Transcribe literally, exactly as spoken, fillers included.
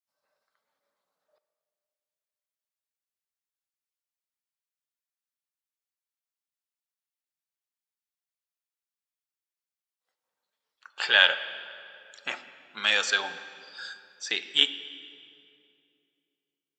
Claro, es medio segundo. Sí, y